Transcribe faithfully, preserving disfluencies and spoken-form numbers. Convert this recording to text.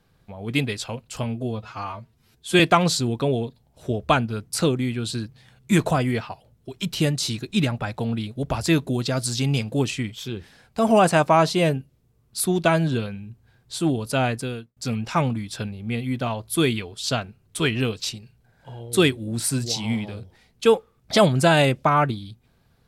嘛，我一定得穿穿过它。所以当时我跟我伙伴的策略就是越快越好，我一天骑个一两百公里，我把这个国家直接碾过去。是，但后来才发现苏丹人是我在这整趟旅程里面遇到最友善、最热情、哦、最无私给予的。就像我们在巴黎